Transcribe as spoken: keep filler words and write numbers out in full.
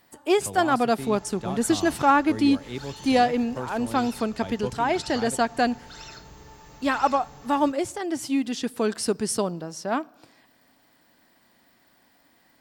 ist dann aber der Vorzug? Und das ist eine Frage, die, die er im Anfang von Kapitel drei stellt. Er sagt dann, ja, aber warum ist denn das jüdische Volk so besonders? Ja?